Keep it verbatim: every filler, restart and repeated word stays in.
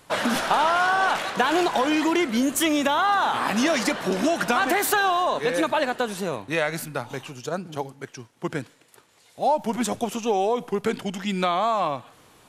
아, 나는 얼굴이 민증이다? 아니요, 이제 보고 그다음에. 아, 됐어요. 예. 맥주나 빨리 갖다 주세요. 예, 알겠습니다. 맥주 두 잔, 저거 맥주, 볼펜. 어, 볼펜 자꾸 없어져. 볼펜 도둑이 있나?